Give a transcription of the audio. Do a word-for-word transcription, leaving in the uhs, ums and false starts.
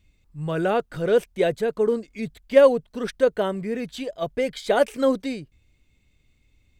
मला खरंच त्याच्याकडून इतक्या उत्कृष्ट कामगिरीची अपेक्षाच नव्हती.